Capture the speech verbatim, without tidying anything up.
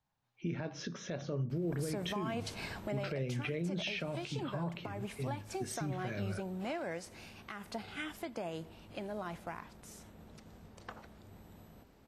He had success on Broadway survived too, when they attracted James a Sharkey fishing boat Harkin by reflecting sunlight Seafarer. Using mirrors after half a day in the life rafts.